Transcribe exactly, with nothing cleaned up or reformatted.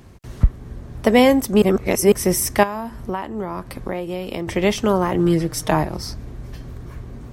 The band's music mixes ska, Latin rock, reggae, and traditional Latin music styles.